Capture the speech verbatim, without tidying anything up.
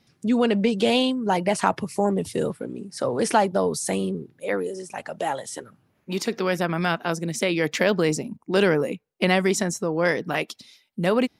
you win a big game, like that's how performing feel for me. So it's like those same areas. It's like a balance in them. You took the words out of my mouth. I was going to say you're trailblazing, literally, in every sense of the word. Like nobody